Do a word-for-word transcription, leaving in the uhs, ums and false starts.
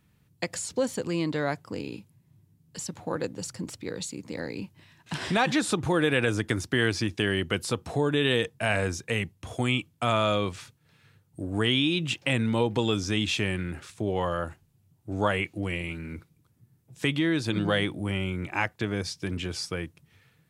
explicitly and directly supported this conspiracy theory. Not just supported it as a conspiracy theory, but supported it as a point of rage and mobilization for right-wing figures and mm-hmm. right-wing activists, and just like